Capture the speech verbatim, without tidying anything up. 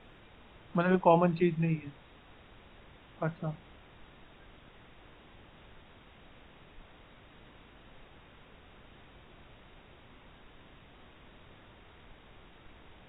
मतलब कॉमन चीज नहीं है। अच्छा